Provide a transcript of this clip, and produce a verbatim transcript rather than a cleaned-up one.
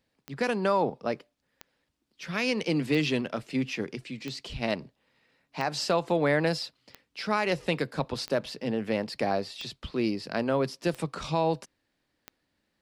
You got to know, like, try and envision a future if you just can. Have self-awareness. Try to think a couple steps in advance, guys. Just please. I know it's difficult.